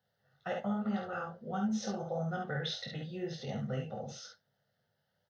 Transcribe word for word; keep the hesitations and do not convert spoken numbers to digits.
I only allow one-syllable numbers to be used in labels.